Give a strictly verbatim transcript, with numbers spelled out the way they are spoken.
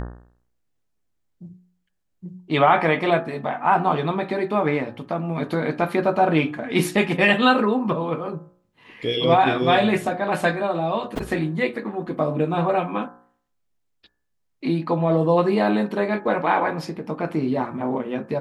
Y vas a creer que la... te- va- Ah, no, yo no me quiero ir todavía. Esto está mu- esto- esta fiesta está rica. Y se queda en la rumba, weón. Qué Va, va y le locura. saca la sangre a la otra, se le inyecta como que para durar unas horas más. Y como a los dos días le entrega el cuerpo, ah, bueno, sí te toca a ti, ya, me voy, ya, ya